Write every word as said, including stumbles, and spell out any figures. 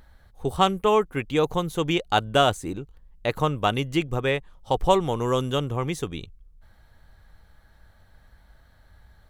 সুশান্তৰ তৃতীয়খন ছবি আড্ডা আছিল এখন বাণিজ্যিকভাৱে সফল মনোৰঞ্জনধৰ্মী ছবি।